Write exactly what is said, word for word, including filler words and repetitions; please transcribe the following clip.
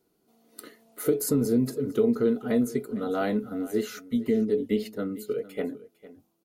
Pfützen sind im Dunkeln einzig und allein an sich spiegelnden Lichtern zu erkennen.